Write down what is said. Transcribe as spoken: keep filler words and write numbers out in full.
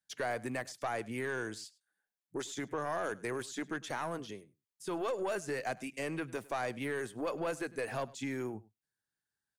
described the next five years were super hard. They were super challenging. So what was it at the end of the five years? What was it that helped you